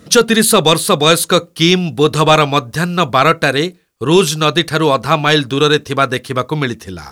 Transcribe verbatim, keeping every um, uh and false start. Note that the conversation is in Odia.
ପଞ୍ଚତିରିଶ ବର୍ଷ ବୟସ୍କ କିମ୍ ବୁଧବାର ମଧ୍ୟାହ୍ନ ବାରଟାରେ ରୁଜ୍ ନଦୀଠାରୁ ଅଧା ମାଇଲ ଦୂରରେ ଥିବା ଦେଖିବାକୁ ମିଳିଥିଲା।